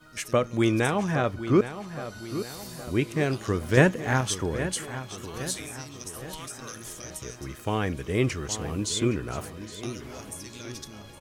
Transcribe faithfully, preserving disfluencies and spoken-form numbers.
But we now have good. We can prevent asteroids if we find the dangerous ones soon enough.